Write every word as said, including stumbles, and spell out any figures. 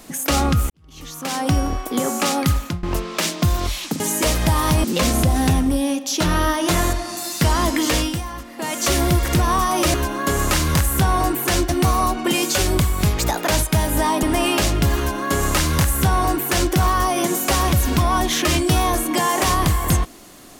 Слов ищешь свою любовь, и все тает, не замечая, как же я хочу к твоим солнцем твоему плечу что-то рассказать мне. Солнцем твоим стать, больше не сгорать.